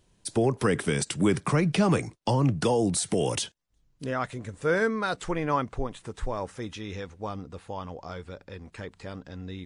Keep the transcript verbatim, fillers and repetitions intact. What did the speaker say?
Sport Breakfast with Craig Cumming on Gold Sport. Now I can confirm uh, twenty-nine points to twelve. Fiji have won the final over in Cape Town in the